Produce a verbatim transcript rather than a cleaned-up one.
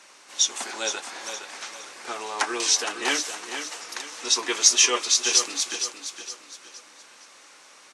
Suffolk leather, leather, parallel rules down here. This will give us the shortest distance.